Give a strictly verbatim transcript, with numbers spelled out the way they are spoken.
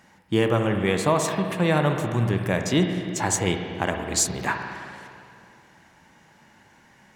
예방을 위해서 살펴야 하는 부분들까지 자세히 알아보겠습니다.